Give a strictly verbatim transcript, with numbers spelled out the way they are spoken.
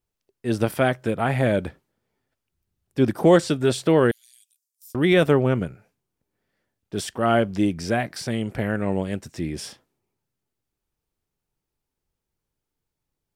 is the fact that I had, through the course of this story, three other women describe the exact same paranormal entities